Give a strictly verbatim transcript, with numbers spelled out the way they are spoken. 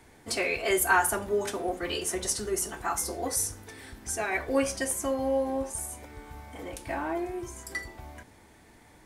Two is uh, some water already, so just to loosen up our sauce. So oyster sauce, and it goes.